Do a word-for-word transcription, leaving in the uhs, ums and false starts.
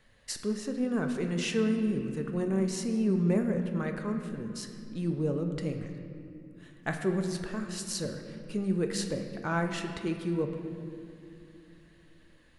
explicit enough in assuring you that when I see you merit my confidence, you will obtain it. After what is past, sir, can you expect I should take you up?